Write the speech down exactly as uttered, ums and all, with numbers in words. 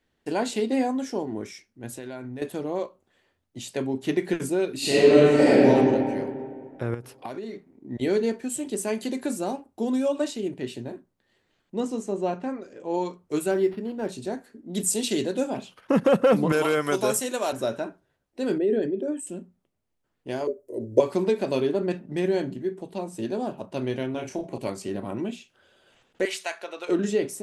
Mesela şey de yanlış olmuş. Mesela Netero işte bu kedi kızı şeye bırakıyor ya, Gon'a bırakıyor. Evet. Abi niye öyle yapıyorsun ki? Sen kedi kızı al, Gon'u yolla şeyin peşine. Nasılsa zaten o özel yeteneğini açacak. Gitsin şeyi de döver. Ma- ma- Meruem'e. Potansiyeli var zaten. Değil mi? Meruem'i dövsün. Ya bakıldığı kadarıyla Me- Meruem gibi potansiyeli var. Hatta Meruem'den çok potansiyeli varmış. Beş dakikada da öleceksin.